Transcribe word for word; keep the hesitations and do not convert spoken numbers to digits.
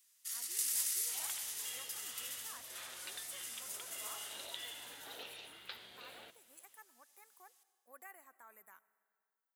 ᱦᱮᱡ ᱟᱠᱟᱱ ᱦᱚᱲ ᱴᱷᱮᱱ ᱠᱷᱚᱱ ᱚᱰᱟᱨᱮ ᱦᱟᱛᱟᱣ ᱞᱮᱫᱟ᱾